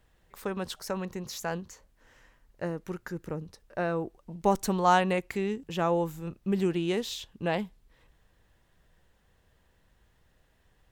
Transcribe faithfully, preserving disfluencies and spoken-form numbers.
que foi uma discussão muito interessante, uh, porque, pronto, o uh, bottom line é que já houve melhorias, não é?